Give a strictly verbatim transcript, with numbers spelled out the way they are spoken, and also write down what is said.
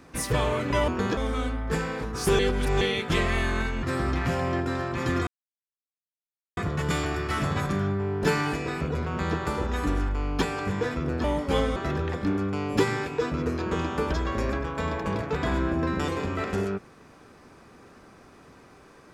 It's for no one, slip again. No one.